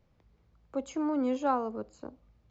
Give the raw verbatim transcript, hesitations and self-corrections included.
почему не жаловаться